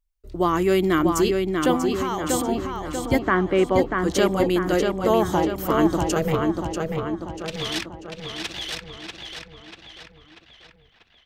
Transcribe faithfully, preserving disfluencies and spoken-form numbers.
華裔男子中號一旦被捕，佢將會面對多項販毒罪名。